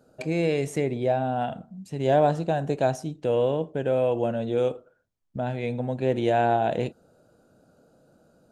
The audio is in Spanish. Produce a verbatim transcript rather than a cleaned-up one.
Que sería, sería básicamente casi todo, pero bueno, yo más bien como quería